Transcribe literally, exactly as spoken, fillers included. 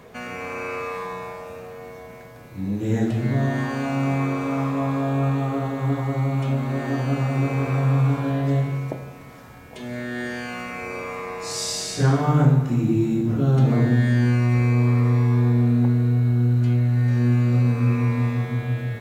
शांति